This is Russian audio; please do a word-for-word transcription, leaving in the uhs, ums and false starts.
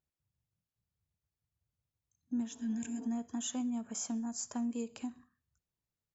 международные отношения в восемнадцатом веке